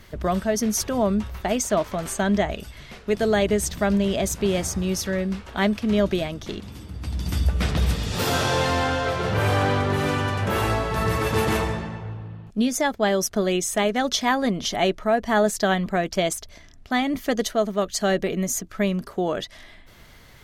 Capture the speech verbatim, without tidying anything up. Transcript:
The Broncos and Storm face off on Sunday. With the latest from the S B S Newsroom, I'm Camille Bianchi. New South Wales Police say they'll challenge a pro-Palestine protest planned for the twelfth of October in the Supreme Court.